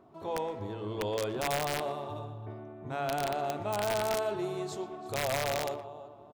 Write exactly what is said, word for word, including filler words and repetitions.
Kovilloja, mä, mä liisukkaat.